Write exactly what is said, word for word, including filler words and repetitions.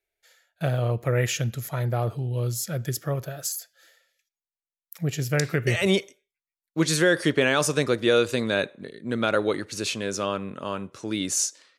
uh, operation to find out who was at this protest, which is very creepy. And he, which is very creepy. And I also think like the other thing that no matter what your position is on on police,